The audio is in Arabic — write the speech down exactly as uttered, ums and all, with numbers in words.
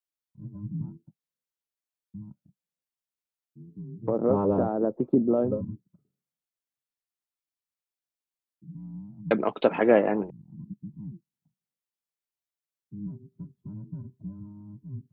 اتفرجت على على بيكي بلايند. كان اكتر حاجه يعني